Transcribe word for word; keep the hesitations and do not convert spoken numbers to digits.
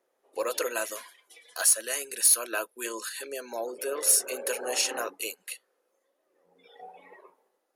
Por otro lado, Azalea ingresó a la Wilhelmina Models International incorporated.